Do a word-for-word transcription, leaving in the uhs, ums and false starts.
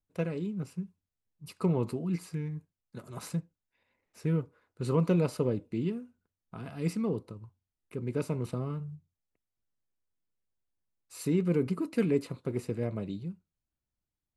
estar ahí, no sé. Y es como dulce. No, no sé. Sí, po. Pero suponte en la sopaipilla. a- Ahí sí me gusta, po. Que en mi casa no usaban. Sí, pero ¿qué cuestión le echan para que se vea amarillo?